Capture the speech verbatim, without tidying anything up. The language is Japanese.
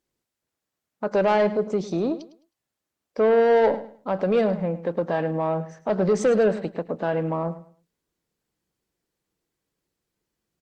あと、ライプツヒと、あと、ミュンヘン行ったことあります。あと、デュッセルドルフ行ったことあります。